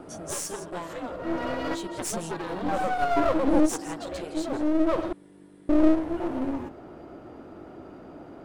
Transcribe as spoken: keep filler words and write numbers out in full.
Since so bad, she could see no agitation.